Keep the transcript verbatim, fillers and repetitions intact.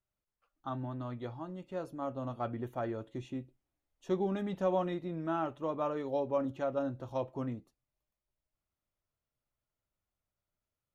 اما ناگهان یکی از مردان قبیله فریاد کشید: چگونه می توانید این مرد را برای قربانی کردن انتخاب کنید؟